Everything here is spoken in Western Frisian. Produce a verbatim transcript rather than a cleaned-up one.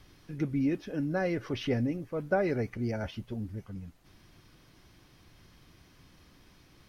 It gebiet in nije foarsjenning foar deirekreaasje te ûntwikkeljen.